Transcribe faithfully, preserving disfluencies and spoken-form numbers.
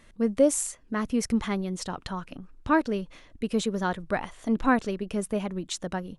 With this, Matthew's companion stopped talking, partly because she was out of breath, and partly because they had reached the buggy.